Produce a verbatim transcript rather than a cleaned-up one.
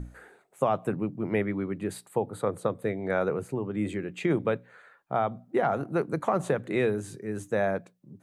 thought that we, we, maybe we would just focus on something uh, that was a little bit easier to chew. But uh, yeah, the, the concept is, is that